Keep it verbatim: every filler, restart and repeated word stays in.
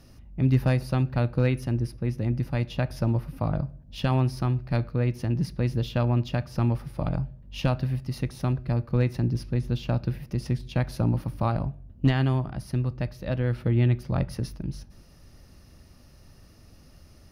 M D five sum calculates and displays the M D five checksum of a file. SHA one sum calculates and displays the SHA one checksum of a file. SHA two fifty-six sum calculates and displays the SHA two fifty-six checksum of a file. Nano, a simple text editor for Unix-like systems.